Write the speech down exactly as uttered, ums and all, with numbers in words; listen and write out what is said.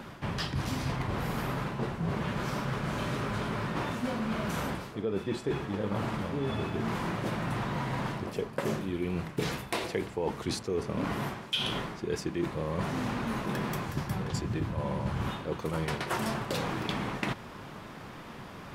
You got the dip stick? You have one? To check for urine, check for crystals. Huh? Is it acidic or acidic or alkaline?